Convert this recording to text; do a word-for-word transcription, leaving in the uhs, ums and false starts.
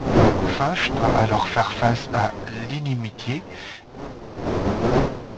Enfin, je dois alors faire face à l'inimitié.